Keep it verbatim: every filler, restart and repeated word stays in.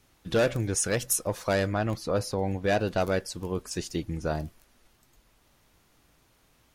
Die Bedeutung des Rechts auf freie Meinungsäußerung werde dabei zu berücksichtigen sein.